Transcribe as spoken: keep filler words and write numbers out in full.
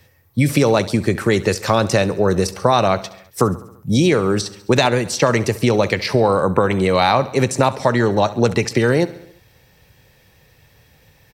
you feel like you could create this content or this product for years without it starting to feel like a chore or burning you out if it's not part of your lived experience.